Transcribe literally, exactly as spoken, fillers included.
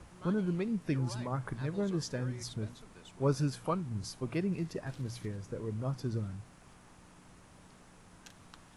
One of the many things Mark could never understand in Smith was his fondness for getting into atmospheres that were not his own.